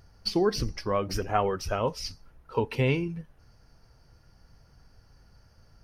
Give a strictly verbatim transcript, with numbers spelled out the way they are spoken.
sorts of drugs at Howard's house: cocaine,